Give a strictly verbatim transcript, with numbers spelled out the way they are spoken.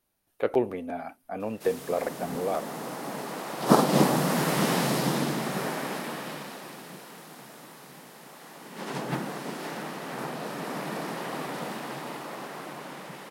Que culmina en un temple rectangular.